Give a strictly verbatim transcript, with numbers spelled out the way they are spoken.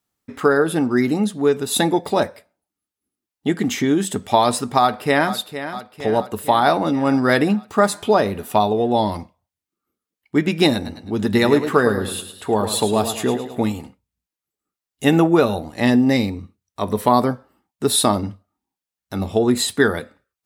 prayers and readings with a single click. You can choose to pause the podcast, pull up the file, and when ready, press play to follow along. We begin with the daily prayers to our celestial Queen. In the will and name of the Father, the Son, and the Holy Spirit.